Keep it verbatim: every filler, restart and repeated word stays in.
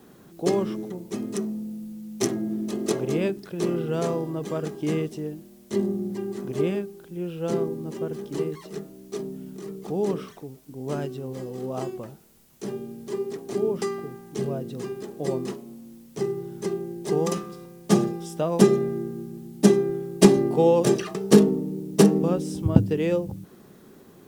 кошку. Грек лежал на паркете, грек лежал на паркете, кошку гладила лапа, кошку гладил он. Кот встал, кот посмотрел